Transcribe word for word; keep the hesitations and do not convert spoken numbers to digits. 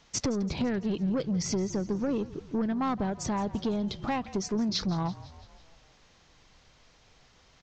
still interrogating witnesses of the rape when a mob outside began to practice lynch law.